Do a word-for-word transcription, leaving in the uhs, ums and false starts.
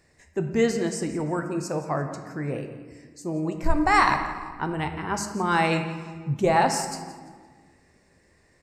the business that you're working so hard to create. So when we come back, I'm going to ask my guest